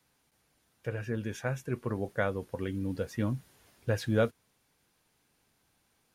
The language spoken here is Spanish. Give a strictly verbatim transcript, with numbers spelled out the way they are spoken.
Tras el desastre provocado por la inundación, la ciudad